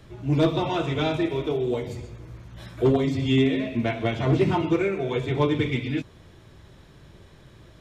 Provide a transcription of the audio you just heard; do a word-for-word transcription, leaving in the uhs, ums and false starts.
منظمة زبالة بوده O I C O I C يه باشا بشي هم قرر O I C خودی بکیجنی